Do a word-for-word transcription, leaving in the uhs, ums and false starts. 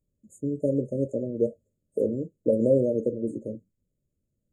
في تعمل تاني كمان ده، فاهمني؟ لو ناوي يعني تعمل جزء تاني.